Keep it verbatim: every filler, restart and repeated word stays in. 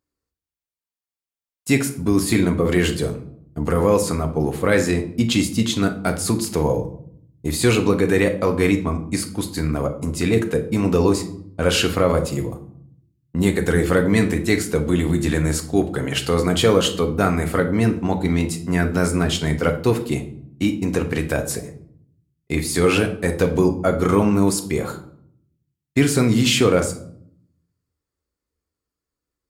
Текст был сильно поврежден, обрывался на полуфразе и частично отсутствовал. И все же благодаря алгоритмам искусственного интеллекта им удалось расшифровать его. Некоторые фрагменты текста были выделены скобками, что означало, что данный фрагмент мог иметь неоднозначные трактовки и интерпретации. И все же это был огромный успех. Пирсон еще раз